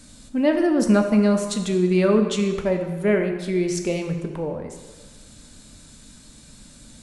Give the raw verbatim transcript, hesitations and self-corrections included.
Whenever there was nothing else to do, the old Jew played a very curious game with the boys.